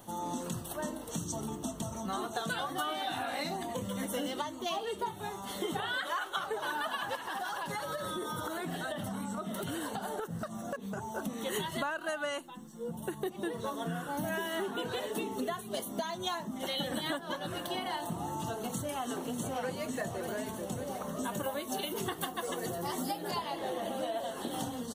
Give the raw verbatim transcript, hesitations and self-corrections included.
No, tampoco. Se levante. Va, Rebe. Unas pestañas. Delineado, lo que quieras. Lo que sea, lo que sea. Proyéctate, proyéctate. Aprovechen. Hazle cara.